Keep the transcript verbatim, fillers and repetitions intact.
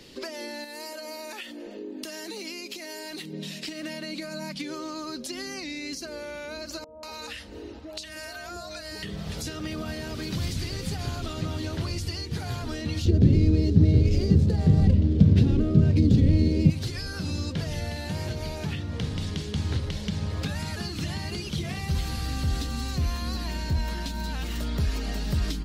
better than he can, and any girl like you deserves a gentleman. Tell me why I'll be wasting time on all your wasted crime when you should be with me instead. I know I can treat you better, better than he can.